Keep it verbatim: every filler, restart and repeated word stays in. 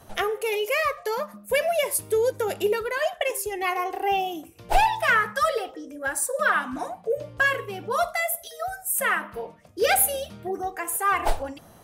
Aunque el gato fue muy astuto y logró impresionar al rey. El gato le pidió a su amo un par de botas y un saco, y así pudo cazar con él.